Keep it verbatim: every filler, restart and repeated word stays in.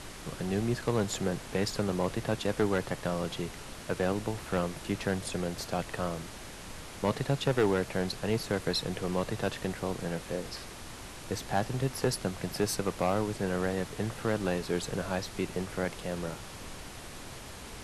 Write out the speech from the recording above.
a new musical instrument based on the Multitouch Everywhere technology, available from future instruments dot com. Multitouch Everywhere turns any surface into a multi-touch control interface. This patented system consists of a bar with an array of infrared lasers and a high-speed infrared camera.